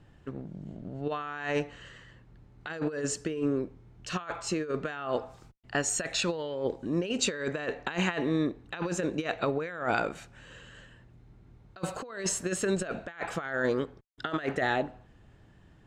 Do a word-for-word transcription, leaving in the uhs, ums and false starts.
why I was being talked to about a sexual nature that I hadn't, I wasn't yet aware of. Of course, this ends up backfiring on my dad.